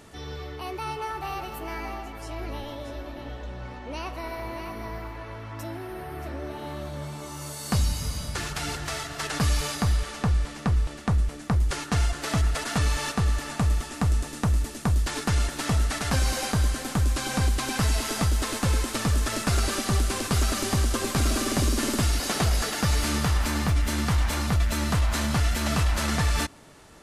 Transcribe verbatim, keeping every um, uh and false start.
And I know that it's not too late, never too